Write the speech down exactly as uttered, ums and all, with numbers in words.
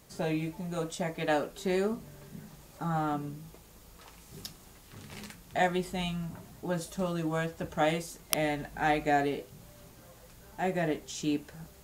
so you can go check it out too. Um, everything was totally worth the price, and I got it I got it cheap.